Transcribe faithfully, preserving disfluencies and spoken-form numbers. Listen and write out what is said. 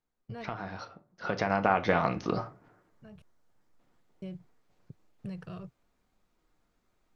那上海和和加拿大这样子。那那个